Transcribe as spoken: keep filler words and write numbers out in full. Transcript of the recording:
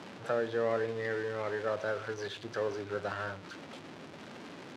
تا جواری بیماری را در پزشکی توضیح بدهند.